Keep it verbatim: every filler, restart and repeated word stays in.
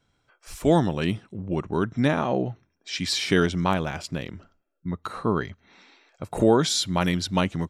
Formerly Woodward, now she shares my last name, McCurry. Of course, my name's Mike